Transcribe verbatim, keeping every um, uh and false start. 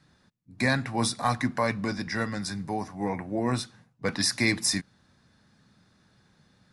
Ghent was occupied by the Germans in both world wars, but escaped severely.